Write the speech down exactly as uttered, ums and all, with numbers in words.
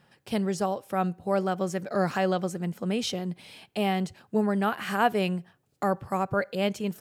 can result from poor levels of or high levels of inflammation. And when we're not having our proper anti-inflammatory